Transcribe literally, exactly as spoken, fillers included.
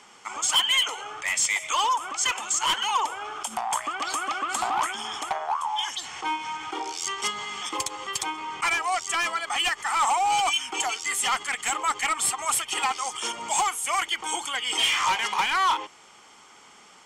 Busan ले लो, पैसे दो से भूसा लो। अरे वो चाय वाले भैया कहाँ हो? जल्दी से आकर गर्मा गर्म समोसे खिला दो, बहुत जोर की भूख लगी है। अरे भाया